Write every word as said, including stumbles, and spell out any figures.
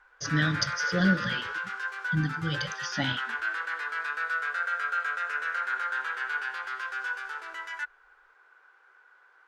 mounted slowly and the boy did the same.